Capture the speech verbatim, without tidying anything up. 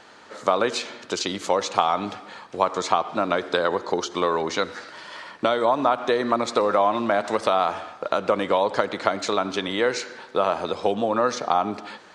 village to see firsthand what was happening out there with coastal erosion. Now, on that day, Minister O'Donnell met with uh, Donegal County Council engineers, the, the homeowners and